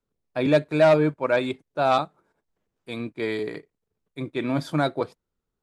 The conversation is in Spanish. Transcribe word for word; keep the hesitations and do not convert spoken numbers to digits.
ahí la clave por ahí está en que, en que no es una cuestión